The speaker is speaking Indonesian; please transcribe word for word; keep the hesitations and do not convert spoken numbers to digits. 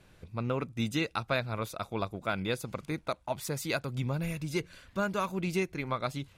Menurut D J, apa yang harus aku lakukan? Dia seperti terobsesi atau gimana ya D J? Bantu aku D J, terima kasih.